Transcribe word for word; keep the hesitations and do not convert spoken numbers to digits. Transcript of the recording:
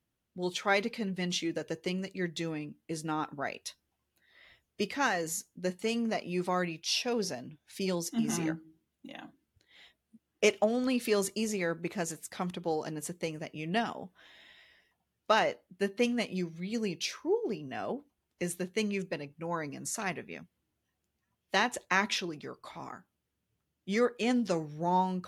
will try to convince you that the thing that you're doing is not right. Because the thing that you've already chosen feels mm-hmm. easier. Yeah. It only feels easier because it's comfortable and it's a thing that you know. But the thing that you really truly know is the thing you've been ignoring inside of you. That's actually your car. You're in the wrong